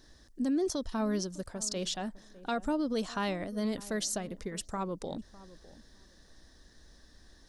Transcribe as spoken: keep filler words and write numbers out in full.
The mental powers of the crustacea are probably higher than at first sight appears probable.